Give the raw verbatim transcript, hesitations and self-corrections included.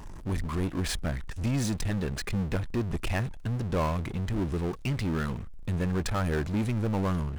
With great respect, these attendants conducted the cat and the dog into a little anteroom, and then retired, leaving them alone.